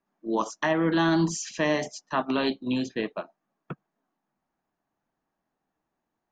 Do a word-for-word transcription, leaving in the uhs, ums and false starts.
was Ireland's first tabloid newspaper.